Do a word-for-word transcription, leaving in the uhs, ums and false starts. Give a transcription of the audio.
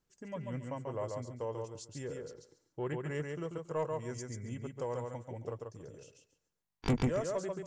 vyftien miljoen van belastingbetalers bestee is, word die projektverloop vertraag weens die nie betaling van kontrakteurs. Ja sal die